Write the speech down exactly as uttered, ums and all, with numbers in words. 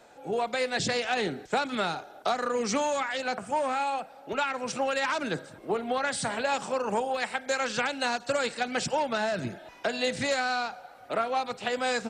هو بين شيئين، ثم الرجوع إلى طفوها ونعرفوا شنو اللي عملت، والمرشح الآخر هو يحب يرجع لنا الترويكا المشؤومة هذه اللي فيها روابط حماية